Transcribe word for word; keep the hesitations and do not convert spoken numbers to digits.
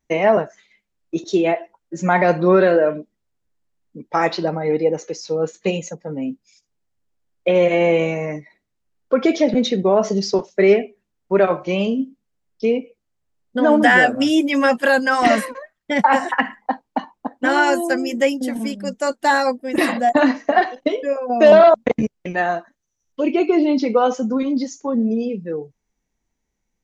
dela, e que a esmagadora parte da maioria das pessoas pensam também. É... Por que que a gente gosta de sofrer por alguém que não, não dá a mínima para nós? Nossa, me identifico total com isso daí. Então, menina, por que que a gente gosta do indisponível?